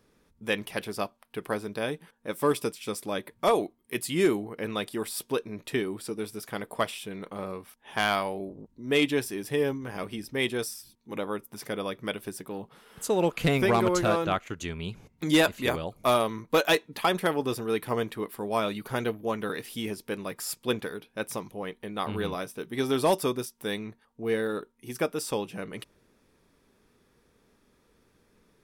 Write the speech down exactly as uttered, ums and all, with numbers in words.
then catches up to present day. At first, it's just like, oh, it's you, and like you're split in two. So there's this kind of question of how Magus is him, how he's Magus, whatever. It's this kind of like metaphysical. It's a little King Ramatut, Doctor Doomy, yeah, if you yeah. will. Um, but I, time travel doesn't really come into it for a while. You kind of wonder if he has been like splintered at some point and not mm-hmm. realized it, because there's also this thing where he's got this soul gem and